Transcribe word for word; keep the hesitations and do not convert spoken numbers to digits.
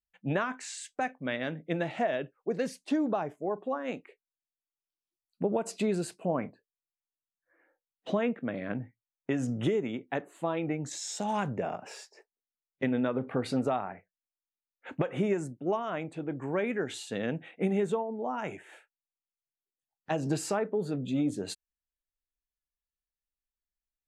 knocks Speckman in the head with this two by four plank. But what's Jesus' point? Plankman is giddy at finding sawdust in another person's eye. But he is blind to the greater sin in his own life. As disciples of Jesus,